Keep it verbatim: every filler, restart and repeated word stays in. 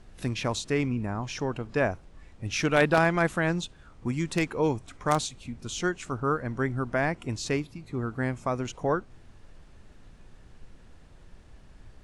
Nothing shall stay me now, short of death. And should I die, my friends, will you take oath to prosecute the search for her and bring her back in safety to her grandfather's court?